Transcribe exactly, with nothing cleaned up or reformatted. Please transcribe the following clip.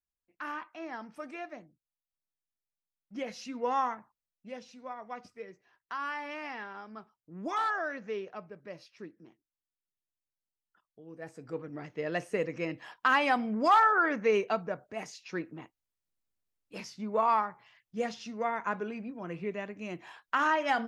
I am forgiven. Yes, you are. Yes, you are. Watch this. I am worthy of the best treatment. Oh, that's a good one right there. Let's say it again. I am worthy of the best treatment. Yes, you are. Yes, you are. I believe you want to hear that again. I am